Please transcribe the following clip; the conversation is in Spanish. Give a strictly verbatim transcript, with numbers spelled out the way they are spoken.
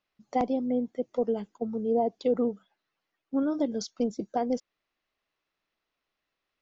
mayoritariamente por la comunidad yoruba, uno de los principales